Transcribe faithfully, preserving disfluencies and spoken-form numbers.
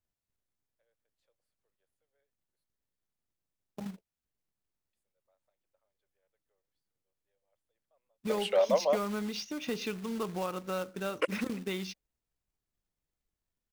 Yok hiç ama görmemiştim. Şaşırdım da bu arada biraz değişik.